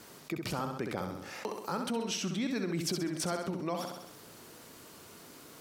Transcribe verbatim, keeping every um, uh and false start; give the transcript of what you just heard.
geplant begann. Anton studierte nämlich zu dem Zeitpunkt noch